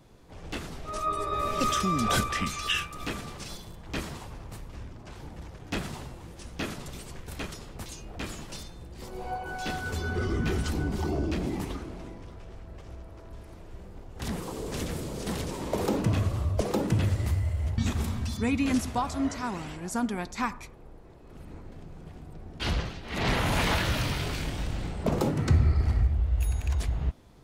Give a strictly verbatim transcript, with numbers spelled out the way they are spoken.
A tool to teach. Elemental gold. Radiant's bottom tower is under attack.